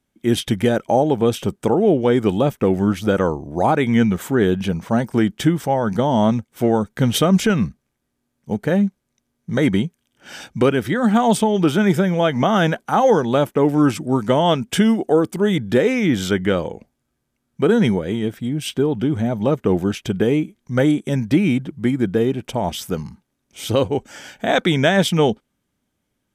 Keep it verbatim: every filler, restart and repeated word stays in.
is to get all of us to throw away the leftovers that are rotting in the fridge and frankly too far gone for consumption. Okay? Maybe. But if your household is anything like mine, our leftovers were gone two or three days ago. But anyway, if you still do have leftovers, today may indeed be the day to toss them. So, happy National